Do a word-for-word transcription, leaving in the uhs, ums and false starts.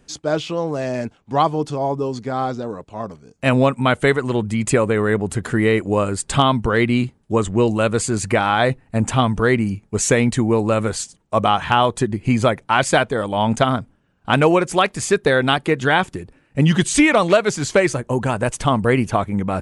special, and bravo to all those guys that were a part of it. And one my favorite little detail they were able to create was Tom Brady was Will Levis's guy, and Tom Brady was saying to Will Levis about how to – he's like, I sat there a long time. I know what it's like to sit there and not get drafted. And you could see it on Levis's face like, oh, God, that's Tom Brady talking about